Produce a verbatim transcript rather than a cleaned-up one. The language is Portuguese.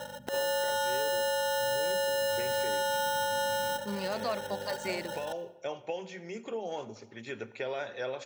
Pão caseiro muito bem feito. Hum, eu adoro pão caseiro. É um pão, é um pão de micro-ondas, você acredita? Porque ela, ela